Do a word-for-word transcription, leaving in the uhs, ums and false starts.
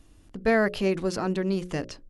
The barricade was underneath it.